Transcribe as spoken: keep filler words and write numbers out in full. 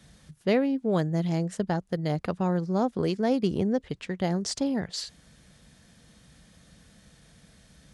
very one that hangs about the neck of our lovely lady in the picture downstairs.